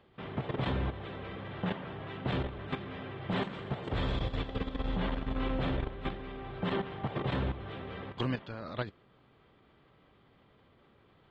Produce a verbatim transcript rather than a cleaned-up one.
Құрметті радио